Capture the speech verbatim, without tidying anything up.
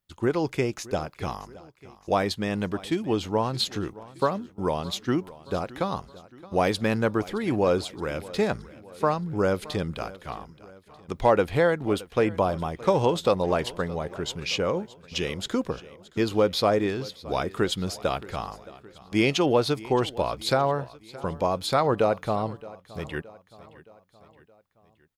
griddle cakes dot com. Wise man number two was Ron Stroop from ron stroop dot com. Wise man number three was Rev Tim from rev tim dot com. The part of Herod was played by my co-host on the LifeSpring Why Christmas show, James Cooper. His website is why christmas dot com. The angel was, of course, Bob Sauer from bob sauer dot com, and your